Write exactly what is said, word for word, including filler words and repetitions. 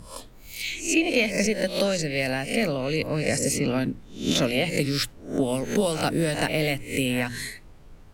Siinäkin ehkä sitten toisen vielä, että kello oli oikeasti silloin, se oli ehkä just puol, puolta yötä elettiin ja